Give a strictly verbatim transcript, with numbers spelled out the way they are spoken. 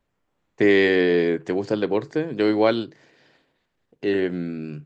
¿Te, te gusta el deporte? Yo igual, em,